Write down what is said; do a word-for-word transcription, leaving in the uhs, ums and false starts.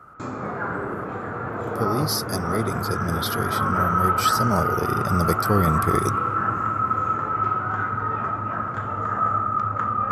Police and Ratings Administration were merged similarly in the Victorian period.